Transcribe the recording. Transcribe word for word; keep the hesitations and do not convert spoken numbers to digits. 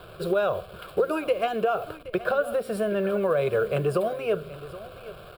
as well. We're going to end up, because this is in the numerator and is only a